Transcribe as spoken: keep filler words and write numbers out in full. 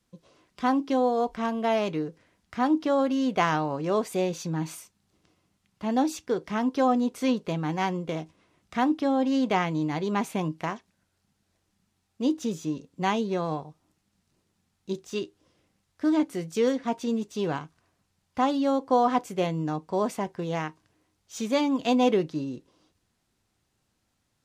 環境を考える環境リーダーを養成します。楽しく環境について学んで環境リーダーになりませんか？日時内容。いち、くがつじゅうはちにちは太陽光発電の工作や自然エネルギー、